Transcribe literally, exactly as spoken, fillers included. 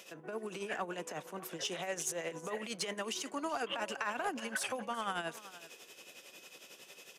بولي او لا تعرفون في الجهاز البولي ديالنا واش تيكونوا بعض الاعراض اللي مصحوبه